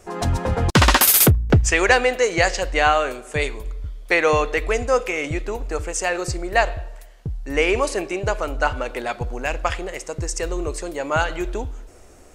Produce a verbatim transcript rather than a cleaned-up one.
Seguramente ya has chateado en Facebook, pero te cuento que YouTube te ofrece algo similar. Leímos en Tinta Fantasma que la popular página está testeando una opción llamada YouTube